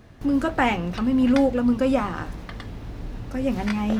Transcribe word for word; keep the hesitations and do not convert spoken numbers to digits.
มึงก็แต่งทำให้มีลูกแล้วมึงก็หย่าก็อย่างนั้นไง